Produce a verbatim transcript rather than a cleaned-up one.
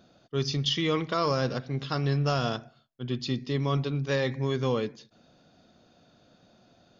Rwyt ti'n trio'n galed ac yn canu'n dda, ond dwyt ti dim ond yn ddeg mlwydd oed.